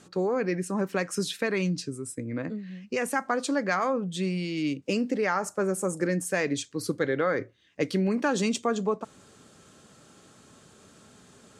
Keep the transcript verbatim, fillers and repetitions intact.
autor, eles são reflexos diferentes, assim, né? Uhum. E essa é a parte legal de, entre aspas, essas grandes séries, tipo super-herói, é que muita gente pode botar